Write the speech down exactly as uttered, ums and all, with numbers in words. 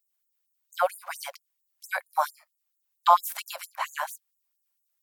Noting with it. Part one. Off the given path.